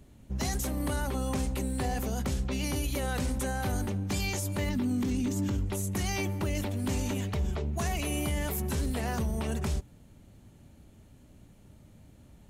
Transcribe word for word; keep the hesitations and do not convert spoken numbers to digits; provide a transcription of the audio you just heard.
Then tomorrow it can never be undone. These memories will stay with me way after now.